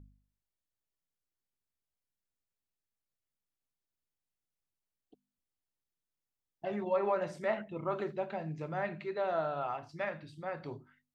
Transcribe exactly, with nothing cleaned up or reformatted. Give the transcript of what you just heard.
ايوه ايوه، انا سمعت الراجل ده كان زمان كده، سمعته سمعته.